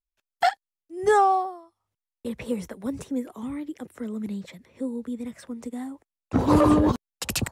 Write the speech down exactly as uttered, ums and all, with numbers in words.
No! It appears that one team is already up for elimination. Who will be the next one to go?